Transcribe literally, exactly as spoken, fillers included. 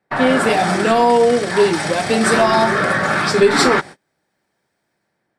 They have no really weapons at all, so they just sort of